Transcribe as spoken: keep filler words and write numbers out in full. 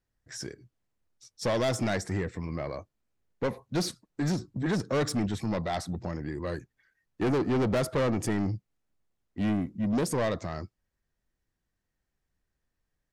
So that's nice to hear from LaMelo. But just it just it just irks me just from a basketball point of view. Like you're the you're the best player on the team. You you missed a lot of time.